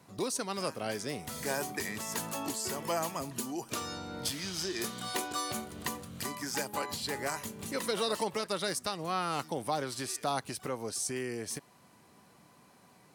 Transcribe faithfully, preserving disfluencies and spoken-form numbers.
Duas semanas atrás, hein? Cadência, o samba mandou dizer. Quem quiser pode chegar. E o Feijoada Completa já está no ar, com vários destaques para você.